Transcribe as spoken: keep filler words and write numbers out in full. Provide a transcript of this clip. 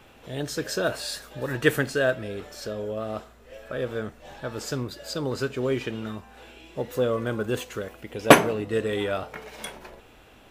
And success. What a difference that made. So uh, if I ever have a sim similar situation, uh, hopefully I'll remember this trick, because that really did a uh,